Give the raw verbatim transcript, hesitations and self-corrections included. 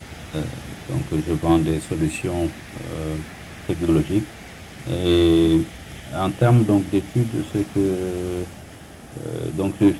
Euh, donc je vends des solutions euh, technologiques. Et en termes donc d'études, c'est que euh, donc je